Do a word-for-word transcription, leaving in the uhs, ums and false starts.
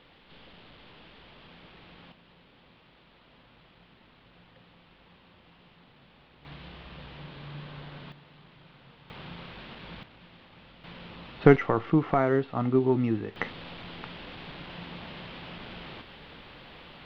Search for Foo Fighters on Google Music.